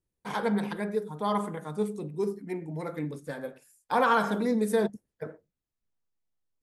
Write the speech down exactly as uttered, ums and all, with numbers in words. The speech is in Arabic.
حاجه من الحاجات دي هتعرف انك هتفقد جزء من جمهورك المستعمل. انا على سبيل المثال